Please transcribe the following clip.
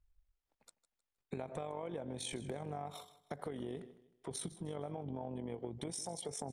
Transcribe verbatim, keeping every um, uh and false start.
La parole est à Monsieur Bernard Accoyer, pour soutenir l'amendement numéro deux cent soixante.